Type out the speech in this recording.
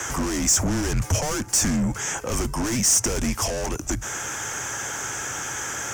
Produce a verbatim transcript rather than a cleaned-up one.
Grace. We're in part two of a great study called the